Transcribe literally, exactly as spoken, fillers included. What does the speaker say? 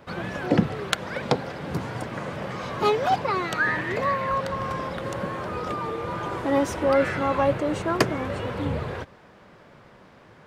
Parece que hoje não vai ter show, não, sabia?